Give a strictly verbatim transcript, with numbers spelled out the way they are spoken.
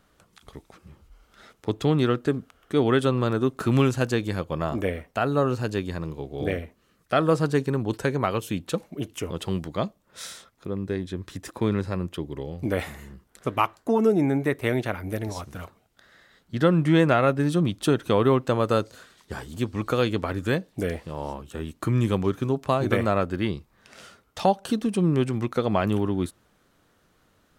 그렇군요. 보통은 이럴 때 꽤 오래전만 해도 금을 사재기 하거나 네. 달러를 사재기 하는 거고 네. 달러 사재기는 못하게 막을 수 있죠? 있죠. 어, 정부가. 그런데 이제 비트코인을 사는 쪽으로. 네. 음. 그래서 막고는 있는데 대응이 잘 안 되는 그렇습니다. 것 같더라고요. 이런 류의 나라들이 좀 있죠. 이렇게 어려울 때마다 야 이게 물가가 이게 말이 돼? 네. 어, 야, 이 금리가 뭐 이렇게 높아? 이런 네. 나라들이 터키도 좀 요즘 물가가 많이 오르고 있.